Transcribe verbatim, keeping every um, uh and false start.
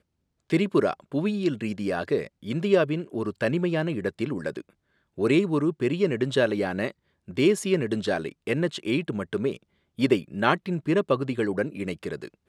திரிபுரா புவியியல் ரீதியாக இந்தியாவின் ஒரு தனிமையான இடத்தில் உள்ளது, ஒரே ஒரு பெரிய நெடுஞ்சாலையான தேசிய நெடுஞ்சாலை என்எச் எயிட் மட்டுமே இதை நாட்டின் பிற பகுதிகளுடன் இணைக்கிறது.